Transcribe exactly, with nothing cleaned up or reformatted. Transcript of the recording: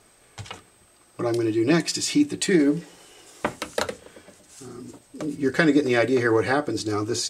What I'm going to do next is heat the tube. Um, you're kind of getting the idea here what happens now. This